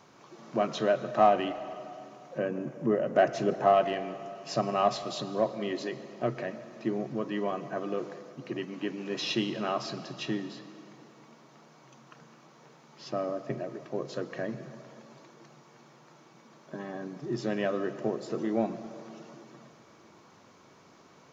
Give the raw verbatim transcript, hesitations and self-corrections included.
once we're at the party and we're at a bachelor party and someone asks for some rock music, okay, do you want, what do you want? Have a look. You could even give them this sheet and ask them to choose. So I think that report's okay. And is there any other reports that we want?